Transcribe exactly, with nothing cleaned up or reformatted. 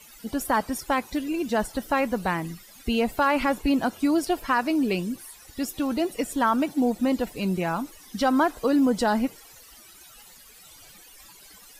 to satisfactorily justify the ban. P F I has been accused of having links to Students Islamic Movement of India, Jamaat ul Mujahid,